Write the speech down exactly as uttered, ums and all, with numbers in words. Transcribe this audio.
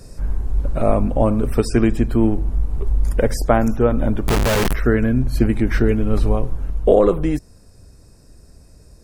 um, on the facility to expand to and, and to provide training, civic training as well. All of these